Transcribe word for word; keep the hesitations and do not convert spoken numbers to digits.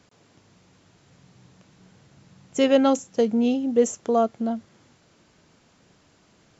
девяносто дней бесплатно